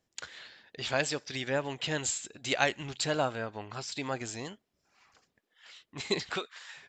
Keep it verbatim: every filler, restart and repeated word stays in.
Ich weiß nicht, ob du die Werbung kennst, die alten Nutella-Werbung. Hast du die mal gesehen? Gu-